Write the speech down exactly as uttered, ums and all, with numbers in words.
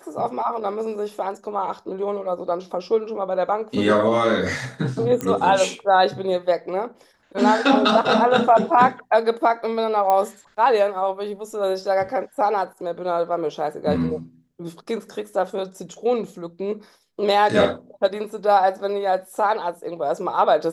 Praxis aufmachen, dann müssen sie sich für eins Komma acht Millionen oder so dann verschulden schon mal bei der Bank. Für Jawohl. Und ich so, alles klar, ich bin hier weg, ne? Dann habe ich meine Sachen alle verpackt, äh, gepackt und bin dann nach Australien, auch weil ich wusste, dass ich da gar kein Zahnarzt mehr bin, das war mir scheißegal. Mhm. Du kriegst dafür Zitronen pflücken, mehr Geld ja. verdienst du da, als wenn du als Zahnarzt irgendwo erstmal arbeitest.